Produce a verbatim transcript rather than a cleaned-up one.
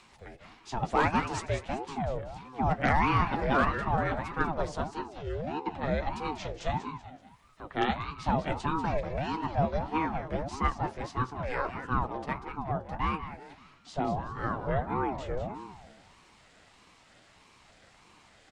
So if I get to speaking to you are very angry, or it's probably something you need to pay attention to. Okay? So it's only me in the building here. We've been set with this hungry out with all the technical work today. So we're going to